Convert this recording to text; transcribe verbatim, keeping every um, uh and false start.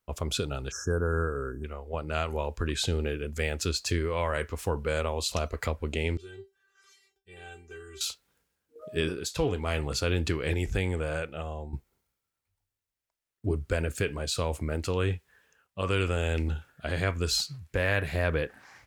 if I'm sitting on the shitter or, you know, whatnot, well, pretty soon it advances to, all right, before bed, I'll slap a couple games in. And there's, it's totally mindless. I didn't do anything that um, would benefit myself mentally, other than I have this bad habit